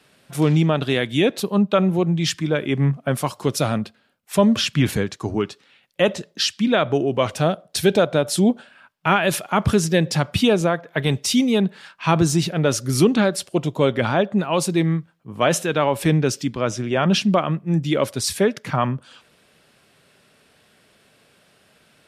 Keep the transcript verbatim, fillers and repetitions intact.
wohl niemand reagiert und dann wurden die Spieler eben einfach kurzerhand vom Spielfeld geholt. Ed Spielerbeobachter twittert dazu, A F A-Präsident Tapia sagt, Argentinien habe sich an das Gesundheitsprotokoll gehalten. Außerdem weist er darauf hin, dass die brasilianischen Beamten, die auf das Feld kamen,